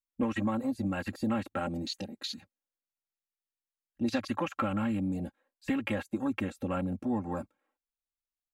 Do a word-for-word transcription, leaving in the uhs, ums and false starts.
nousi maan ensimmäiseksi naispääministeriksi. Lisäksi koskaan aiemmin selkeästi oikeistolainen puolue